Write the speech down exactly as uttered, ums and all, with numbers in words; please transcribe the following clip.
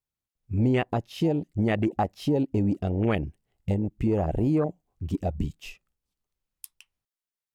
Mia achiel nyadi achiel ewi ang'wen en piero ariyo gi abich.